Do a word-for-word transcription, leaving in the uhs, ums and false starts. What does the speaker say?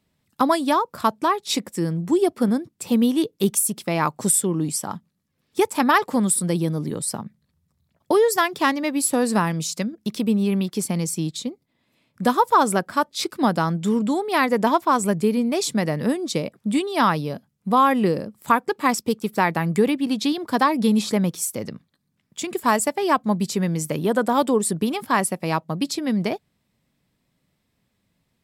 Ama ya katlar çıktığın bu yapının temeli eksik veya kusurluysa? Ya temel konusunda yanılıyorsam? O yüzden kendime bir söz vermiştim iki bin yirmi iki senesi için. Daha fazla kat çıkmadan, durduğum yerde daha fazla derinleşmeden önce dünyayı, varlığı farklı perspektiflerden görebileceğim kadar genişlemek istedim. Çünkü felsefe yapma biçimimizde ya da daha doğrusu benim felsefe yapma biçimimde